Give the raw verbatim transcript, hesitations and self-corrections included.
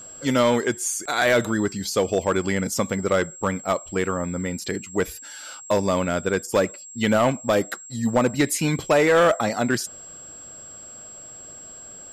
You know, it's, I agree with you so wholeheartedly. And it's something that I bring up later on the main stage with Alona, that it's like, you know, like, you want to be a team player. I understand